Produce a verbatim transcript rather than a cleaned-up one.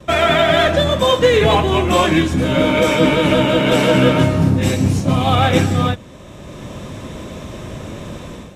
Inside my